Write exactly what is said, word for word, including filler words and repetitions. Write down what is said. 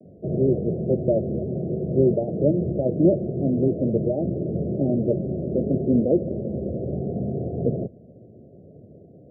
Jesus put that screw back in, tighten it, and loosen the brass, and the machine breaks.